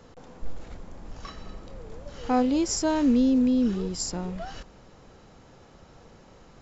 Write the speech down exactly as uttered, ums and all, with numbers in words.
алиса мимимиса